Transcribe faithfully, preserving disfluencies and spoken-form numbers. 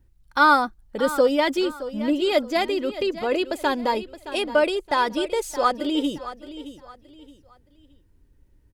हां, रसोइया जी, मिगी अज्जै दी रुट्टी बड़ी पसंद आई। एह् बड़ी ताजी ते सोआदली ही।